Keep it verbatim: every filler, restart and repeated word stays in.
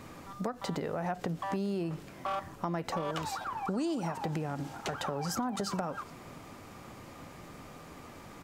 work to do. I have to be on my toes. We have to be on our toes. It's not just about